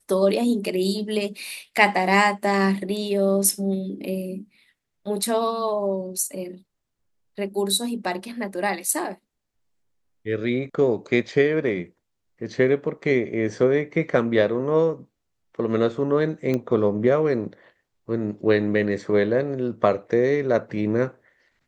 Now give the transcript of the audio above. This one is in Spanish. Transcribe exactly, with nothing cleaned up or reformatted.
historias increíbles, cataratas, ríos, mm, eh, muchos eh, recursos y parques naturales, ¿sabes? Qué rico, qué chévere, qué chévere porque eso de que cambiar uno, por lo menos uno en, en Colombia o en, o en, o en Venezuela, en el parte de latina.